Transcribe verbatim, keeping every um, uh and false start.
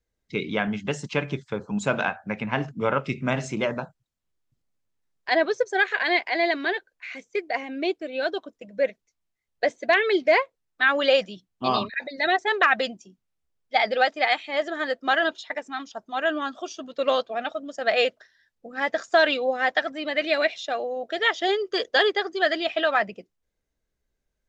ت- يعني مش بس تشاركي في في مسابقه، لكن هل جربتي تمارسي لعبه؟ انا بص بصراحه، انا انا لما انا حسيت باهميه الرياضه كنت كبرت، بس بعمل ده مع ولادي، يعني اه. بعمل ده مثلا مع بنتي. لا دلوقتي لا، احنا لازم هنتمرن، مفيش حاجه اسمها مش هتمرن، وهنخش بطولات وهناخد مسابقات، وهتخسري وهتاخدي ميداليه وحشه وكده عشان تقدري تاخدي ميداليه حلوه بعد كده.